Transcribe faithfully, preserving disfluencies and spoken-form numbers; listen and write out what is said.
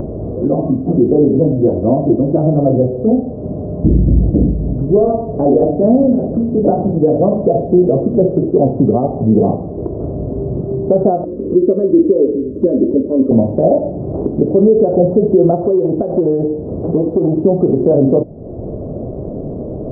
l'amplitude est bel et bien divergente, et donc la renormalisation doit aller atteindre toutes ces parties divergentes cachées dans toute la structure en sous-graphe du graphe. Ça, ça a pris pas mal de temps aux physiciens de comprendre comment faire. Le premier qui a compris que, ma foi, il n'y avait pas d'autre solution que de faire une sorte